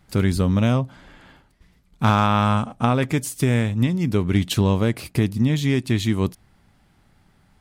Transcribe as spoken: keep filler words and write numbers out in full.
ktorý zomrel. A, ale keď ste není dobrý človek, keď nežijete život